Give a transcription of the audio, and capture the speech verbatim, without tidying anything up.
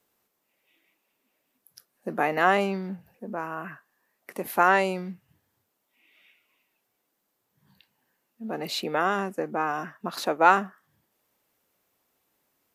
זה בעיניים, זה בכתפיים, זה בנשימה, זה במחשבה.